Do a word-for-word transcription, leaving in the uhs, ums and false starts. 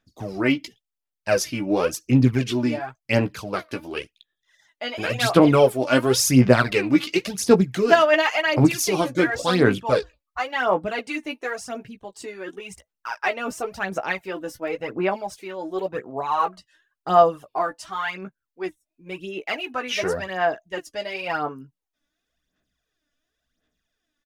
great as he was individually yeah. and collectively. And, and I just know, don't know if we'll ever see that again. We it can still be good. No, and I and I and do we can still have good players, people, but I know, but I do think there are some people too. At least I, I know sometimes I feel this way, that we almost feel a little bit robbed of our time with Miggy. Anybody sure. that's been a that's been a um